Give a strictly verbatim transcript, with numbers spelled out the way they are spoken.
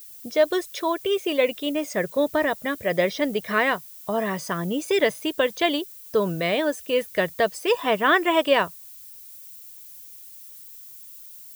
जब उस छोटी सी लड़की ने सड़कों पर अपना प्रदर्शन दिखाया और आसानी से रस्सी पर चली तो मैं उसके इस करतब से हैरान रह गया।